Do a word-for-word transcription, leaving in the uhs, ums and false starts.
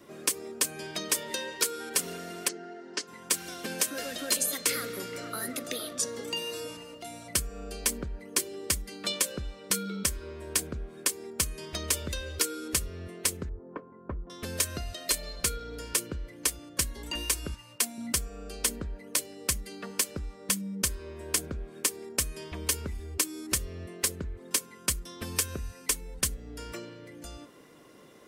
On the beat.